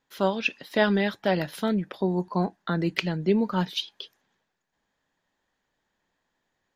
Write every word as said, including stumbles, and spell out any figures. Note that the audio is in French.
forges fermèrent à la fin du provoquant un déclin démographique.